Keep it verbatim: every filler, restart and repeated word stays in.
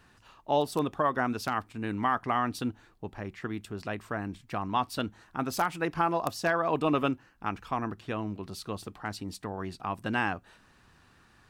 Also on the programme this afternoon, Mark Lawrenson will pay tribute to his late friend John Motson, and the Saturday panel of Sarah O'Donovan and Conor McKeown will discuss the pressing stories of the now.